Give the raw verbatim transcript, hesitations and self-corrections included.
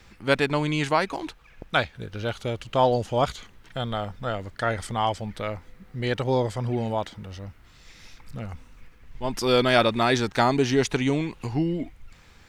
werd dit nou ineens bijkomt? Nee, dit is echt uh, totaal onverwacht. En uh, nou ja, we krijgen vanavond uh, meer te horen van hoe en wat. Dus, uh, nou ja. Want uh, nou ja, dat Nijs, het Kaanbus justerjoen, hoe